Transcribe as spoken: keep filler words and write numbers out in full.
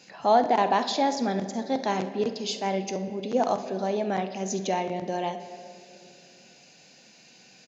ها در بخشی از مناطق غربی کشور جمهوری آفریقای مرکزی جریان دارد.